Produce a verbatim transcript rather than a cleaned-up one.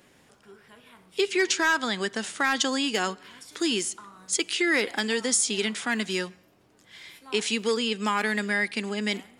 If you're traveling with a fragile ego, please secure it under the seat in front of you. If you believe modern American women